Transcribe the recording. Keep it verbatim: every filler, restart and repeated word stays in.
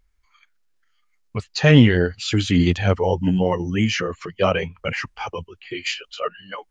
With tenure, Susie, you'd have all the more leisure for yachting, special publications are no